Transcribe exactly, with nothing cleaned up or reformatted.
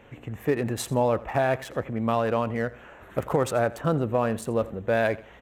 It can fit into smaller packs or can be mollied on here. Of course, I have tons of volume still left in the bag.